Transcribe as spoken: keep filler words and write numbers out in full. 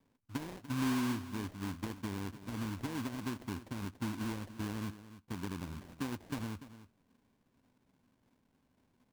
That news was ridiculous. I mean, Jay Roberts was trying to sue E S P N to get it on SportsCenter.